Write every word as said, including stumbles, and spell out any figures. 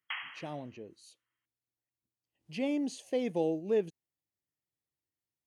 challenges. James Favell lives